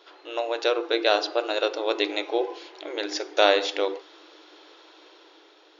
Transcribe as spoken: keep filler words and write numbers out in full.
नौ हज़ार रुपये के आसपास नजर आता हुआ देखने को मिल सकता है स्टॉक।